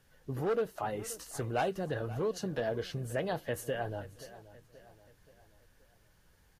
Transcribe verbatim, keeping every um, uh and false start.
wurde Feist zum Leiter der württembergischen Sängerfeste ernannt.